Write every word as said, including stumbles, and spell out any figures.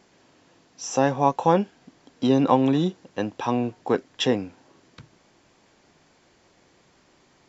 Sai Hua Kuan Ian Ong Li and Pang Guek Cheng